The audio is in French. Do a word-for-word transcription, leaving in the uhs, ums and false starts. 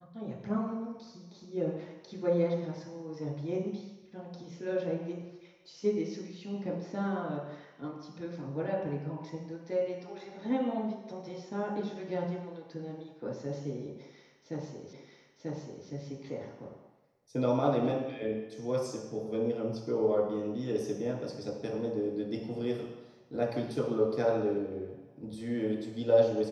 Maintenant, il y a plein de monde qui qui, heu, qui voyagent grâce aux Airbnb, enfin, qui se logent avec des tu sais, des solutions comme ça, heu, un petit peu enfin, voilà, pas les grandes chaînes d'hôtels et donc j'ai vraiment envie de tenter ça et je veux garder mon autonomie, quoi. Ça, c'est ça, c'est ça, c'est ça, c'est clair, quoi. C'est normal et même, Donc heu heu, tu vois, c'est pour revenir un petit peu au Airbnb, heu, c'est bien parce que ça te permet de de découvrir la culture locale, heu, du, heu, du village où est-ce